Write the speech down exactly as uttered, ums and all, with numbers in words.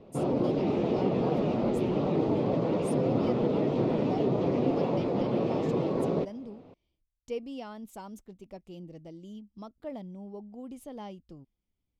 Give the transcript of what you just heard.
ಮಾರ್ಚ್‌ರಂದು Tebyan ಸಾಂಸ್ಕೃತಿಕ ಕೇಂದ್ರದಲ್ಲಿ ಮಕ್ಕಳನ್ನು ಒಗ್ಗೂಡಿಸಲಾಯಿತು.